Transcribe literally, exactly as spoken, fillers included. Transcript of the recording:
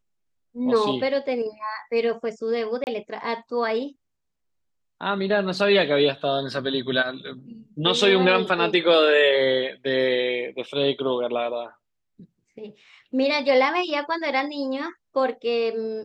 ¿O No, sí? pero tenía, pero fue su debut, él tra- actuó ahí. Ah, mira, no sabía que había estado en esa película. No soy un No, gran y, y- fanático de, de, de Freddy Krueger, la verdad. sí. Mira, yo la veía cuando era niña porque